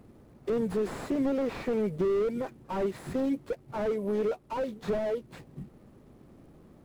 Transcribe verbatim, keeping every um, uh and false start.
In the simulation game, I think I will hijack